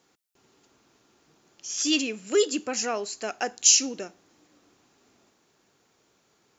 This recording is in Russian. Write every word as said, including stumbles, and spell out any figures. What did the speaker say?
сири выйди пожалуйста от чуда